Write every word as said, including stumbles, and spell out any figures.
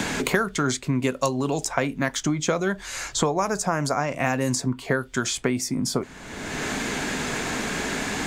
The characters can get a little tight next to each other, so a lot of times I add in some character spacing. So